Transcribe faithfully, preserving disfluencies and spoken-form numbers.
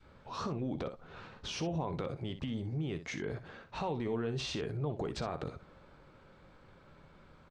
恨恶的，说谎的，你必灭绝；好流人血，弄诡诈的，